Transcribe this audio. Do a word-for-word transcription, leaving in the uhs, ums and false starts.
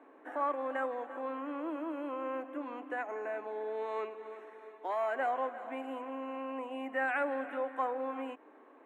لو كنتم تعلمون قال رب إني دعوت قومي